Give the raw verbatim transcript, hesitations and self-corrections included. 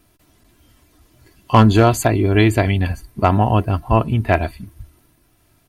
آنجا سیارهی زمین است و ما آدمها این طرفیم.